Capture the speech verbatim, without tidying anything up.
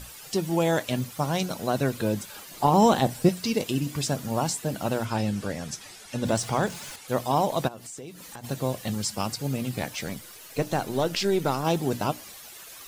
activewear, and fine leather goods, all at fifty to eighty percent less than other high-end brands. And the best part? They're all about safe, ethical, and responsible manufacturing. Get that luxury vibe without